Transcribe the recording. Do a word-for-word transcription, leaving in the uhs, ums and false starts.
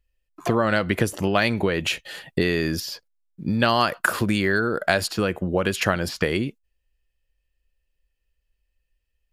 thrown out because the language is not clear as to like what it's trying to state.